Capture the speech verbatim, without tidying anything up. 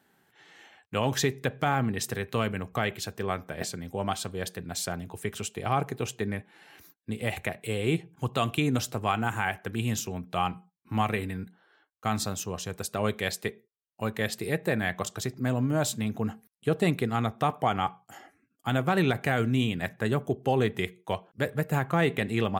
No onko sitten pääministeri toiminut kaikissa tilanteissa niin kuin omassa viestinnässään niin kuin fiksusti ja harkitusti, niin, niin ehkä ei, mutta on kiinnostavaa nähdä, että mihin suuntaan Marinin kansansuosio tästä oikeasti, oikeasti etenee, koska sitten meillä on myös niin kuin jotenkin aina tapana, aina välillä käy niin, että joku poliitikko vetää kaiken ilman